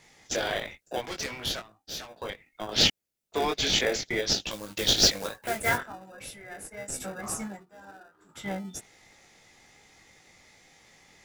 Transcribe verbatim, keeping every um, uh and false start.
在广播节目上相会，然后多支持 S B S 中文电视新闻。大家好，我是 S B S 中文新闻的主持人。